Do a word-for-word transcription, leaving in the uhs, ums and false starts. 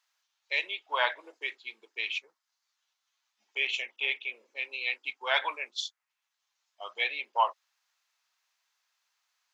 any coagulopathy in the patient, patient taking any anticoagulants are very important.